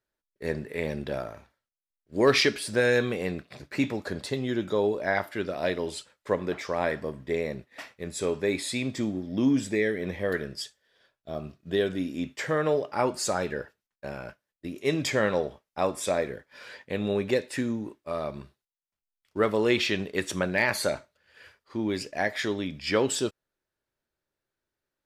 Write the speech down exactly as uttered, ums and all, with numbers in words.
and and uh, worships them, and people continue to go after the idols from the tribe of Dan. And so they seem to lose their inheritance. Um, they're the eternal outsider, uh, the internal outsider. And when we get to um, Revelation, it's Manasseh, who is actually Joseph.